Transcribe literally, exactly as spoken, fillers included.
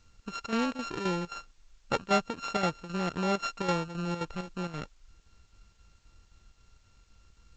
The standard is that death itself is not more still than the opaque night.